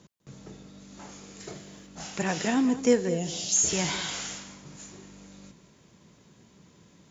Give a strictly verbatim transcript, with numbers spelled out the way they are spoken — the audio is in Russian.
программы тв все